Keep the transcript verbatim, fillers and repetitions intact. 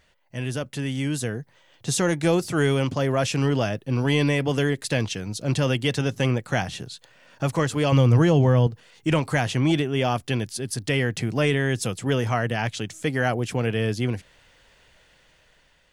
and it is up to the user to sort of go through and play Russian roulette and re-enable their extensions until they get to the thing that crashes. Of course, we all know in the real world, you don't crash immediately often. It's it's a day or two later, so it's really hard to actually figure out which one it is. Even if